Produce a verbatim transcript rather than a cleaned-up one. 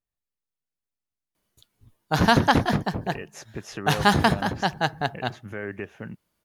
It's a bit surreal, to be honest. It's very different.